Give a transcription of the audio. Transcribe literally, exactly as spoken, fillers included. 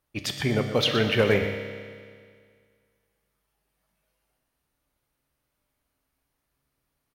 It's peanut butter and jelly.